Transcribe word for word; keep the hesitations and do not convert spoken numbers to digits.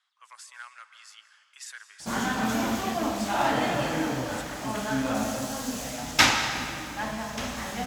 Vlastně nám nabízí i servis.